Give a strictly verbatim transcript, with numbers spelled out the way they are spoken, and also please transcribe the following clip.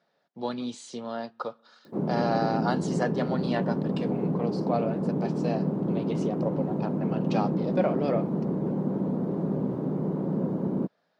Buonissimo, ecco. Eh, anzi, sa di ammoniaca perché comunque lo squalo in sé per sé non è che sia proprio una carne mangiabile, però loro